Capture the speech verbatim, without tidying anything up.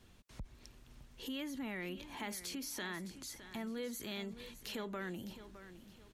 He is married, has two sons, and lives in Kilbirnie.